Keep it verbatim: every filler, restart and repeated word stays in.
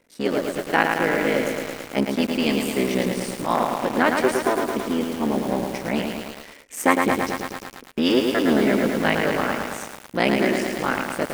helix, if that's where it is, and keep the incision small, but not too small that the hematoma won't drain. Second, be familiar with Langer lines. Langer's lines, that's